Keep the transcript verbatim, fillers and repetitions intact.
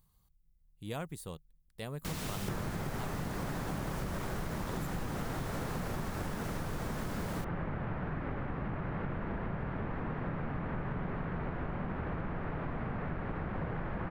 ইয়াৰ পিছত তেওঁ এখন পাণ্ডু